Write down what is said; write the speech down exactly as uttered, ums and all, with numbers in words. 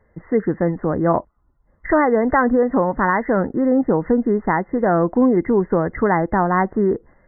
四十分左右。受害人当天从法拉盛一零九分局辖区的公寓住所出来倒垃圾，